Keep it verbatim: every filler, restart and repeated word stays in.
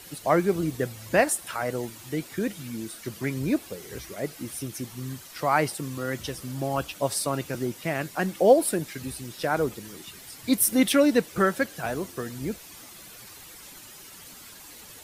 is arguably the best title they could use to bring new players, right? It, since it tries to merge as much of Sonic as they can, and also introducing Shadow Generations. It's literally the perfect title for a new